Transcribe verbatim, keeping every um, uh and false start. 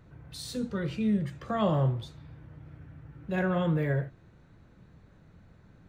super huge proms that are on there.